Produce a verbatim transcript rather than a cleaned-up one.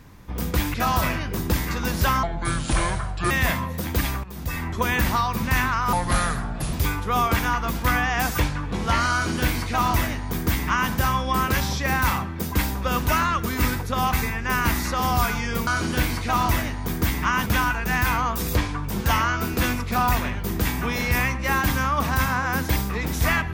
Calling to the zombies of death. Quit holding out, draw another breath. London's calling, I don't wanna shout, but while we were talking I saw you. London's calling, I got it out. London's calling, we ain't got no highs except